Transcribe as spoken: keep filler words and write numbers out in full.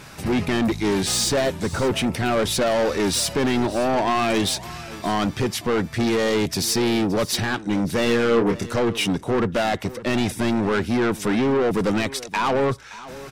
Weekend is set. The coaching carousel is spinning. All eyes on Pittsburgh, P A to see what's happening there with the coach and the quarterback. If anything, we're here for you over the next hour.